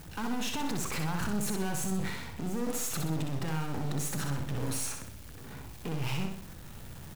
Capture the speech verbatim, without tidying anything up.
Aber statt es krachen zu lassen, sitzt Rudi da und ist ratlos. Er hätte